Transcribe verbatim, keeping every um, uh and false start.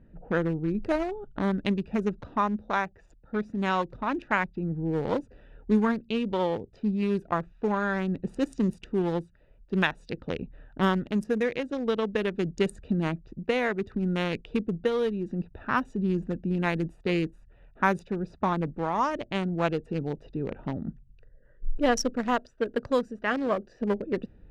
Puerto Rico, um, and because of complex personnel contracting rules, we weren't able to use our foreign assistance tools domestically. Um, and so there is a little bit of a disconnect there between the capabilities and capacities that the United States has to respond abroad and what it's able to do at home. Yeah, so perhaps the, the closest analog to some of what you're